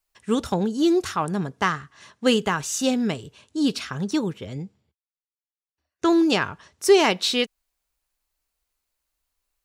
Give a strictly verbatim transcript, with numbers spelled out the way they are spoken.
如同樱桃那么大，味道鲜美，异常诱人。冬鸟最爱吃